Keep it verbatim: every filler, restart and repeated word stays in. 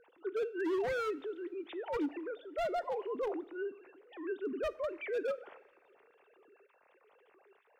这是因为这是以前奥运的时代来构筑的物质，其实是比较短缺的。